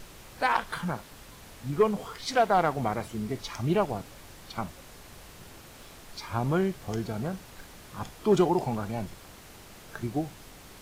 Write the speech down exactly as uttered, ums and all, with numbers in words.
딱 하나, 이건 확실하다라고 말할 수 있는 게 잠이라고 하죠. 잠. 잠을 덜 자면 압도적으로 건강에 안 돼요. 그리고